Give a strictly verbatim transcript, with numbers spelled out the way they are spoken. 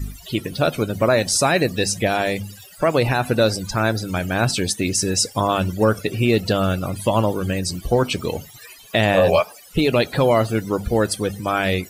keep in touch with him, but I had cited this guy probably half a dozen times in my master's thesis on work that he had done on faunal remains in Portugal. And oh, wow. he had like co-authored reports with my